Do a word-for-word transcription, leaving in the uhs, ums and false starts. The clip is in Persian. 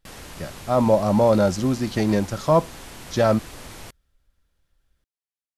اما امان از روزی که این انتخاب جمع